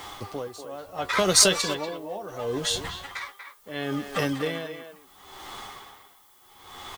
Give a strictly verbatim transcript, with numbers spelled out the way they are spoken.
the place. So I, I cut a section of old water hose, and and then